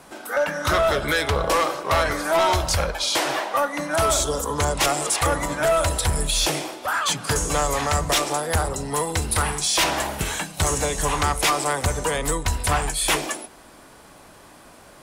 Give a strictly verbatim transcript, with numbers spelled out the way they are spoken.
Cook a nigga up like full touch. Push up with my dogs, cooking up type shit. She gripping all of my balls, I gotta move type shit. Told her they cover my flaws, I ain't had to brand new type shit.